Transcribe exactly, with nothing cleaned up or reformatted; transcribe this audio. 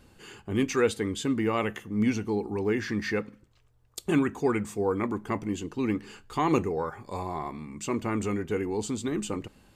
an interesting symbiotic musical relationship, and recorded for a number of companies, including Commodore, um, sometimes under Teddy Wilson's name, sometimes